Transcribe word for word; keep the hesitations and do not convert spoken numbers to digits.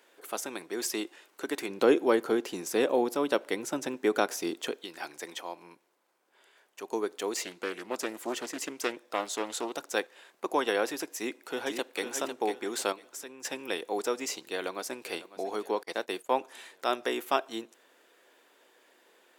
發聲明表示，佢嘅團隊為佢填寫澳洲入境申請表格時出現行政錯誤。祖高域早前被聯邦政府取消簽證，但上訴得直。不過又有消息指，佢喺入境申報表上聲稱嚟澳洲之前嘅兩個星期冇去過其他地方，但被發現